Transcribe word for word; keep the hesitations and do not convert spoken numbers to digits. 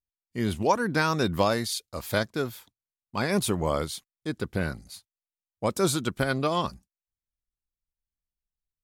Is watered-down advice effective? My answer was, it depends. What does it depend on?